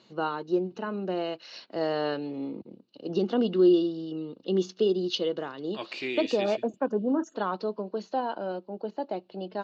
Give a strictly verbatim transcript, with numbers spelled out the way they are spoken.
Va di entrambe ehm, di entrambi i due i emisferi cerebrali, Okay, sì, perché sì. è stato dimostrato con questa uhm, con questa tecnica